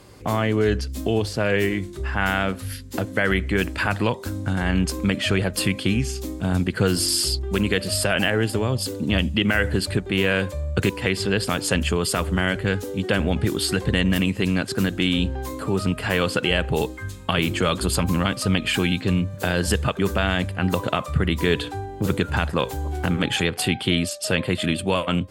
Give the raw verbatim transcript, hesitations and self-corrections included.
I would also have a very good padlock and make sure you have two keys um, because when you go to certain areas of the world, you know, the Americas could be a, a good case for this, like Central or South America. You don't want people slipping in anything that's going to be causing chaos at the airport, that is drugs or something, right? So make sure you can uh, zip up your bag and lock it up pretty good with a good padlock and make sure you have two keys. So in case you lose one,